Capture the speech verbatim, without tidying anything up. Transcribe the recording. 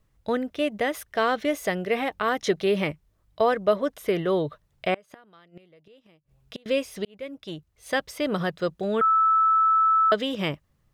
उनके दस काव्य संग्रह आ चुके हैं, और बहुत से लोग, ऐसा मानने लगे हैं, कि वे स्वीडन की, सबसे महत्वपूर्ण कवि हैं.